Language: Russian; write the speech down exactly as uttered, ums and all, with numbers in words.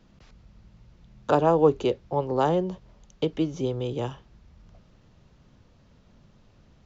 караоке онлайн эпидемия